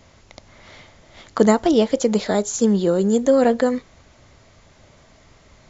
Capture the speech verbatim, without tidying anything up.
куда поехать отдыхать с семьей недорого